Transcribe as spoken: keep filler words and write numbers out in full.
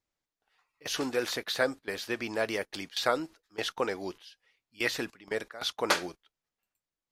És un dels exemples de binari eclipsant més coneguts, i és el primer cas conegut.